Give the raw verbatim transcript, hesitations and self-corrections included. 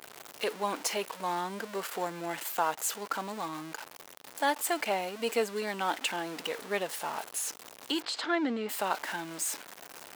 It won't take long before more thoughts will come along. That's okay, because we are not trying to get rid of thoughts. Each time a new thought comes,